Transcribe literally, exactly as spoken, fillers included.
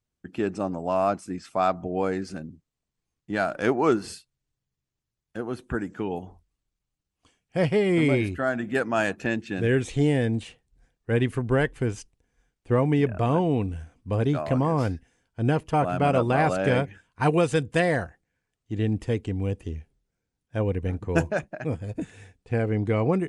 kids on the lodge, these five boys. And yeah, it was, it was pretty cool. Hey, somebody's trying to get my attention. There's Hinge, ready for breakfast. Throw me yeah, a bone, buddy. Come on. Enough talk about Alaska. I wasn't there. You didn't take him with you. That would have been cool to have him go. I wonder,